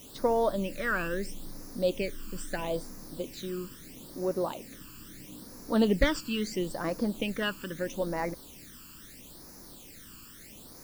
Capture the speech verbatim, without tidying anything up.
troll and the arrows make it the size that you would like. One of the best uses I can think of for the virtual magnet